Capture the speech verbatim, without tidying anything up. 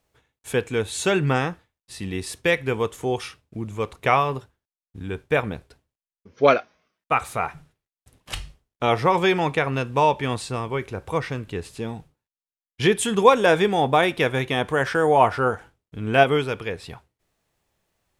Faites-le seulement si les specs de votre fourche ou de votre cadre le permettent. Voilà. Parfait. Alors, je reviens mon carnet de bord puis on s'en va avec la prochaine question. J'ai-tu le droit de laver mon bike avec un pressure washer? Une laveuse à pression.